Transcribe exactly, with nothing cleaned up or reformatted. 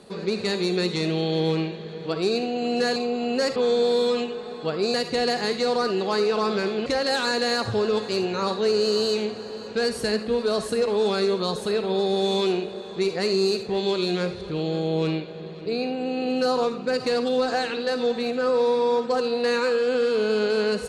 ربك بمجنون وإن لنكون وإنك لأجرا غير ممنون لعلى خلق عظيم فستبصر ويبصرون بأيكم المفتون إن ربك هو أعلم بمن ضل عن